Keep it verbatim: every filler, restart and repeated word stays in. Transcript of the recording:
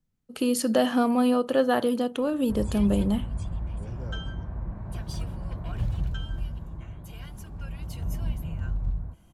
que isso derrama em outras áreas da tua vida também, né? É verdade.